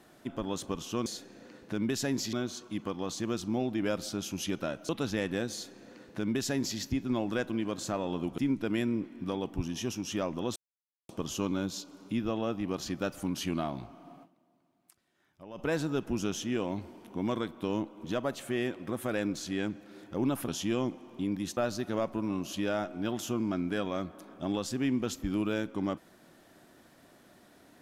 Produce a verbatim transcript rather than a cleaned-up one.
i per les persones també s'ha insistit i per les seves molt diverses societats. Totes elles també s'ha insistit en el dret universal a l'educació, distintament de la posició social de les persones i de la diversitat funcional. A la presa de possessió, com a rector, ja vaig fer referència a una frase indispensable que va pronunciar Nelson Mandela en la seva investidura com a